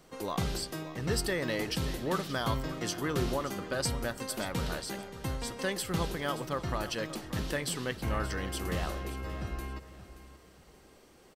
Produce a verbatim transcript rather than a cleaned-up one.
blogs. In this day and age, word of mouth is really one of the best methods of advertising. So thanks for helping out with our project, and thanks for making our dreams a reality.